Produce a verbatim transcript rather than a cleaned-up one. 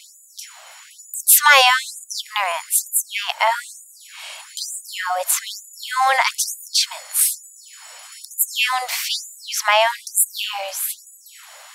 It's my own ignorance. It's my own, you know, it's my own attachments. It's my own fears, my own desires.